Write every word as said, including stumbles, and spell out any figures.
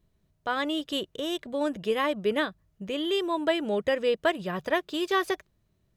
पानी की एक बूंद गिराए बिना दिल्ली मुंबई मोटरवे पर यात्रा की जा सक